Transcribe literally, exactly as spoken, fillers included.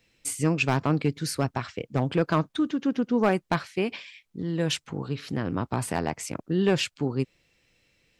décision que je vais attendre que tout soit parfait. Donc là, quand tout, tout, tout, tout, tout va être parfait, là, je pourrai finalement passer à l'action. Là, je pourrai